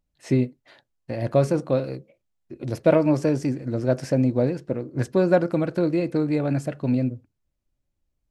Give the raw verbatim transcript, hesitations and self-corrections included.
Sí, eh, cosas, co- los perros no sé si los gatos sean iguales, pero les puedes dar de comer todo el día y todo el día van a estar comiendo.